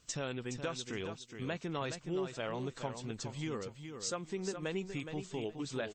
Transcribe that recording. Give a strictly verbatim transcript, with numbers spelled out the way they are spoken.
turn of industrial, mechanized warfare on the continent of Europe, something that many people thought was left